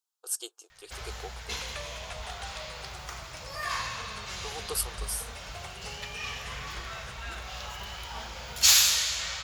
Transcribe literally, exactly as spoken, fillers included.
好きって言ってる人結構多くて、本当です本当です。